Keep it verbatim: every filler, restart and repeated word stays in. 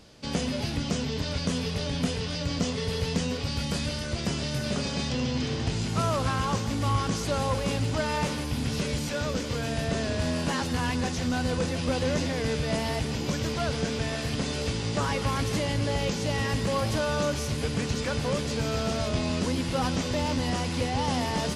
Mother with your brother in her bed, with your brother in bed. Five arms, ten legs, and four toes. The bitch has got four toes. When you fuck your family, I guess.